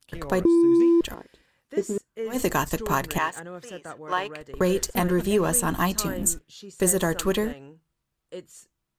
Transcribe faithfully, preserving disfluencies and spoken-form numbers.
by Susie. This is the Gothic Podcast. I know I've said that word like, already, rate, and review us on iTunes. Visit our Twitter. It's